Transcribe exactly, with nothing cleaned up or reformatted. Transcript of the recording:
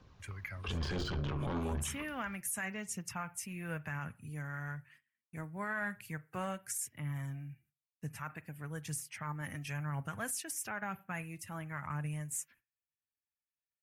Princesa del Congo. Too, I'm excited to talk to you about your your work, your books, and the topic of religious trauma in general. But let's just start off by you telling our audience